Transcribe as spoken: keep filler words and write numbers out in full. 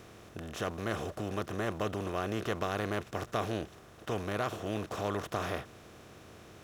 جب میں حکومت میں بدعنوانی کے بارے میں پڑھتا ہوں تو میرا خون کھول اٹھتا ہے۔